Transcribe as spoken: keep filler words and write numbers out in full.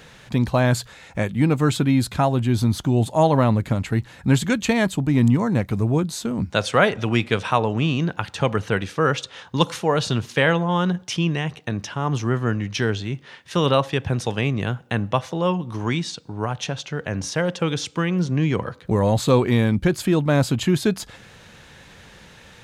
class at universities, colleges, and schools all around the country. And there's a good chance we'll be in your neck of the woods soon. That's right. The week of Halloween, October thirty-first. Look for us in Fairlawn, Teaneck, and Toms River, New Jersey, Philadelphia, Pennsylvania, and Buffalo, Greece, Rochester, and Saratoga Springs, New York. We're also in Pittsfield, Massachusetts,